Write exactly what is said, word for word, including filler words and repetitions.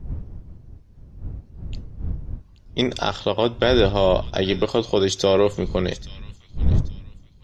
این اخلاقات بده ها، اگه بخواد خودش تعارف میکنه